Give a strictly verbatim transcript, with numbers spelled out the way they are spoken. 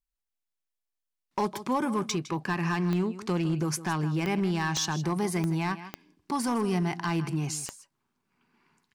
Odpor voči pokarhaniu, ktorý dostal Jeremiáša do väzenia, pozorujeme aj dnes.